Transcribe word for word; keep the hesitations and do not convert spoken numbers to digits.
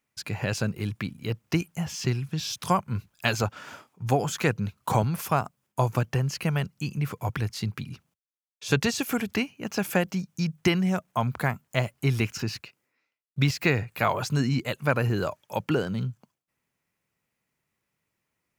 skal have sig en elbil, ja, det er selve strømmen. Altså, hvor skal den komme fra, og hvordan skal man egentlig få opladt sin bil? Så det er selvfølgelig det, jeg tager fat i i den her omgang af elektrisk. Vi skal grave os ned i alt, hvad der hedder opladning,